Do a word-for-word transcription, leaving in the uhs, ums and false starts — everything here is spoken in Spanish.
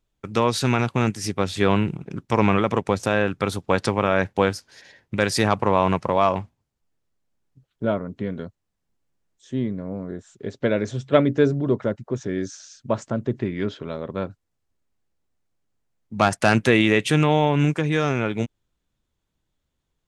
dos semanas con anticipación, por lo menos la propuesta del presupuesto para después ver si es aprobado o no aprobado. Claro, entiendo. Sí, no, es, esperar esos trámites burocráticos es bastante tedioso, la verdad. Bastante, y de hecho no, nunca he ido en algún